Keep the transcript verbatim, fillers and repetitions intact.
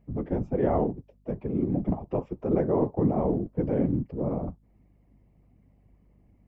فاكهة سريعة وبتتاكل، ممكن احطها في التلاجة واكلها وكده يعني، بتبقى